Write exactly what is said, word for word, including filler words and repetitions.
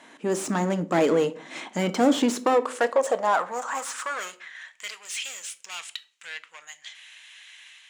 He was smiling brightly, and until she spoke, Freckles had not realized fully that it was his loved Bird Woman.